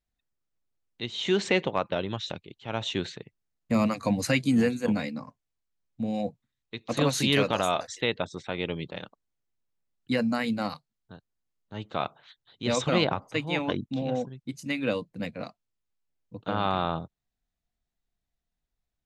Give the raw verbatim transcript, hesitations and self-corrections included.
え、修正とかってありましたっけ？キャラ修正。いや、なんかもう最近全然モンスト。ないな。もえ、う、強すぎ新しいキャラるから出すだけ。ステータス下げるみたいな。いや、ないな。な、ないか。いや、いや、わからん。それあった最近お方がいい気がする。もう一年ぐらい追ってないから、わからんけど。ああ、